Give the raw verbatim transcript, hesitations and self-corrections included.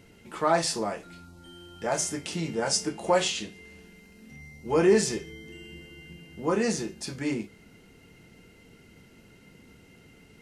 Christ-like. That's the key. That's the question. What is it? What is it to be